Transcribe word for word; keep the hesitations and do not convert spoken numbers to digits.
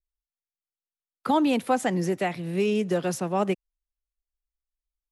Combien de fois ça nous est arrivé de recevoir des